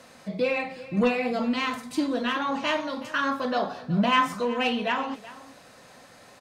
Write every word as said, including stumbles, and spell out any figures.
They're wearing a mask too, and I don't have no time for no masquerade. I don't